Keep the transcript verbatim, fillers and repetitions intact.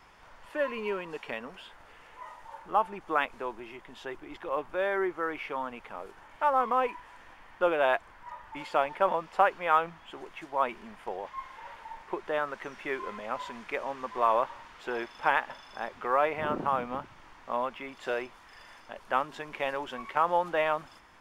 fairly new in the kennels. Lovely black dog, as you can see, but he's got a very, very shiny coat. Hello, mate. Look at that. He's saying, come on, take me home. So what you waiting for? Put down the computer mouse and get on the blower to Pat at Greyhound Homer, R G T, at Dunton Kennels, and come on down